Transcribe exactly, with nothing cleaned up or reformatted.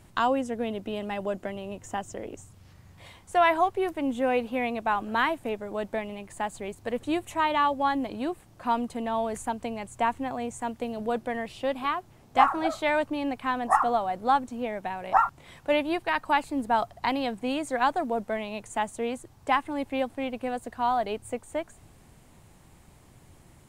always are going to be in my wood burning accessories. So I hope you've enjoyed hearing about my favorite wood burning accessories, but if you've tried out one that you've come to know is something that's definitely something a wood burner should have, definitely share with me in the comments below. I'd love to hear about it. But if you've got questions about any of these or other wood burning accessories, definitely feel free to give us a call at eight six six,